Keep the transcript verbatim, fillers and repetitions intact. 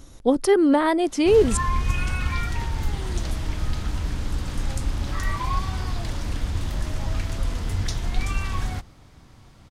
What a man it is!